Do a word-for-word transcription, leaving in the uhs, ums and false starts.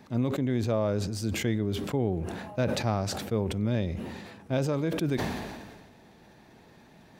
and look into his eyes as the trigger was pulled. That task fell to me. As I lifted the